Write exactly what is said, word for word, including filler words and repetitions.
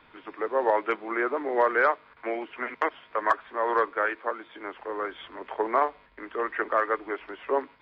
Ხელისუფლება ვალდებულია და მოვალეა მოусმინოს და მაქსიმალურად გაითვალისწინოს ყველა ის მოთხოვნა, იმიტომ რომ ჩვენ კარგად გვესმის, რომ